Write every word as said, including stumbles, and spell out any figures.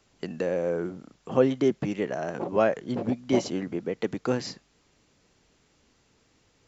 in the holiday period ah what in weekdays it will be better because